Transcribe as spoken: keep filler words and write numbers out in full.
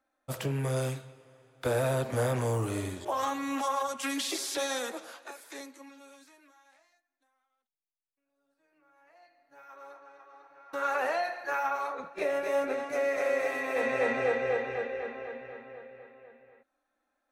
To make bad memories. One more drink, she said. I think I'm losing my head now. My head now, again and again.